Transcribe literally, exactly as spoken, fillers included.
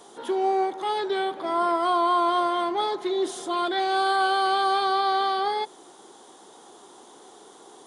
قد قامت الصلاة